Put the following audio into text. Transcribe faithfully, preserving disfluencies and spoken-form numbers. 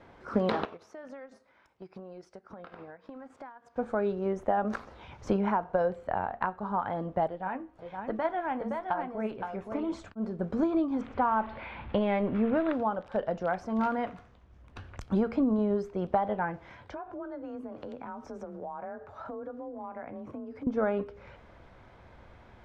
clean up your scissors. You can use to clean your hemostats before you use them. So you have both uh, alcohol and betadine. betadine. The betadine the is betadine uh, great is, if uh, you're great. finished when the bleeding has stopped and you really want to put a dressing on it. You can use the betadine. Drop one of these in eight ounces of water, potable water, anything you can drink.